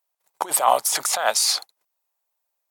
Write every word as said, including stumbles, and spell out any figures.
without success.